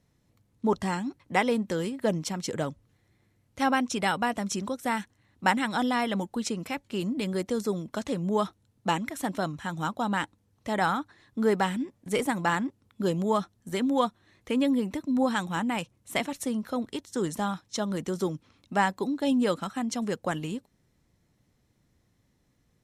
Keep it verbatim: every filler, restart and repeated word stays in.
Một tháng đã lên tới gần trăm triệu đồng. Theo Ban chỉ đạo ba tám chín quốc gia, bán hàng online là một quy trình khép kín để người tiêu dùng có thể mua, bán các sản phẩm hàng hóa qua mạng. Theo đó, người bán dễ dàng bán, người mua dễ mua. Thế nhưng hình thức mua hàng hóa này sẽ phát sinh không ít rủi ro cho người tiêu dùng và cũng gây nhiều khó khăn trong việc quản lý